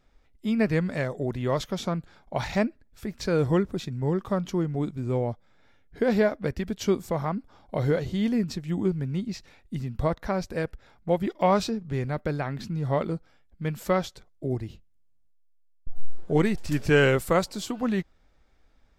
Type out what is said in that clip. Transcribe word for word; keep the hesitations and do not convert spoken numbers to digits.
En af dem er Odi Oscarsson, og han fik taget hul på sin målkonto imod Hvidovre. Hør her, hvad det betød for ham, og hør hele interviewet med Nies i din podcast-app, hvor vi også vender balancen i holdet. Men først Odi. Odi, dit øh, første Superliga.